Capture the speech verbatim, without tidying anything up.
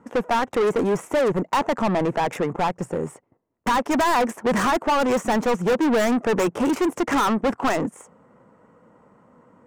for factories that use safe and ethical manufacturing practices. Pack your bags with high-quality essentials you'll be wearing for vacations to come with Quince.